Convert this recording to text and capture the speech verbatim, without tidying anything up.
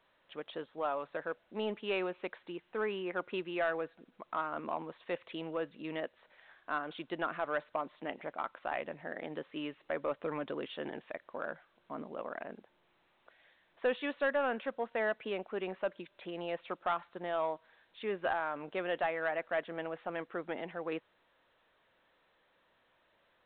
which is low. So her mean P A was sixty-three. Her P V R was um, almost fifteen Woods units. Um, she did not have a response to nitric oxide, and her indices by both thermodilution and F I C were on the lower end. So she was started on triple therapy, including subcutaneous treprostinil. She was um, given a diuretic regimen with some improvement in her waist